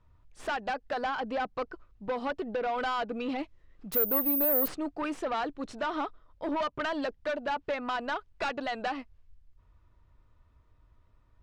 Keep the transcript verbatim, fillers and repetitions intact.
ਸਾਡਾ ਕਲਾ ਅਧਿਆਪਕ ਬਹੁਤ ਡਰਾਉਣਾ ਆਦਮੀ ਹੈ। ਜਦੋਂ ਵੀ ਮੈਂ ਉਸ ਨੂੰ ਕੋਈ ਸਵਾਲ ਪੁੱਛਦਾ ਹਾਂ, ਉਹ ਆਪਣਾ ਲੱਕੜ ਦਾ ਪੈਮਾਨਾ ਕੱਢ ਲੈਂਦਾ ਹੈ।